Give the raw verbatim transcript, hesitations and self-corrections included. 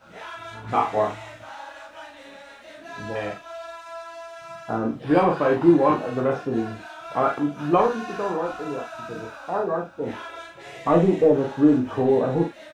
that one there. Um, to be honest, I do want the rest of these. Uh, a lot of people don't like them yet, because I like them. I think they look really cool. I think